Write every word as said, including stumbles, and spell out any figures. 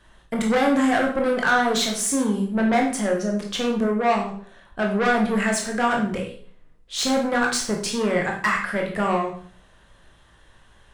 And when thy opening eyes shall see mementos on the chamber wall of one who has forgotten thee, shed not the tear of acrid gall.